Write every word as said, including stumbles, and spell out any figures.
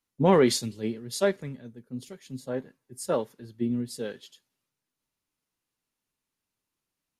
More recently, recycling at the construction site itself is being researched.